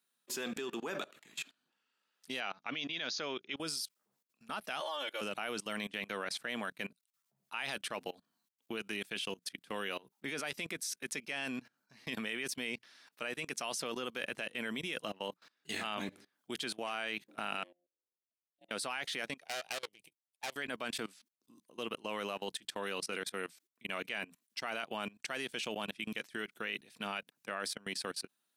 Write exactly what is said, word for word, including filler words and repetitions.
then build a web application. Yeah, I mean, you know, so it was not that long ago that I was learning Django REST Framework, and I had trouble with the official tutorial because I think it's, it's again, you know, maybe it's me, but I think it's also a little bit at that intermediate level, yeah, um, which is why, uh, you know, so I actually, I think I, I would be, I've written a bunch of a little bit lower level tutorials that are sort of, you know, again, try that one, try the official one. If you can get through it, great. If not, there are some resources